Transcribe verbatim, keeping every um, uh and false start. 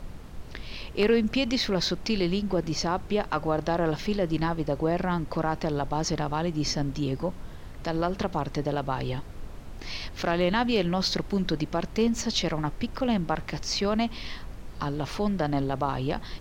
Ero in piedi sulla sottile lingua di sabbia a guardare la fila di navi da guerra ancorate alla base navale di San Diego dall'altra parte della baia. Fra le navi e il nostro punto di partenza c'era una piccola imbarcazione alla fonda nella baia